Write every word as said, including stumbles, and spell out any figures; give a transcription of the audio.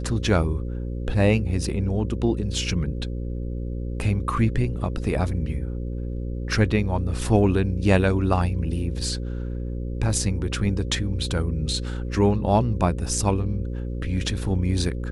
Little Joe, playing his inaudible instrument, came creeping up the avenue, treading on the fallen yellow lime leaves, passing between the tombstones, drawn on by the solemn, beautiful music.